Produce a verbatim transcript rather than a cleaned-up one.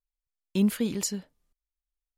Indfrielse.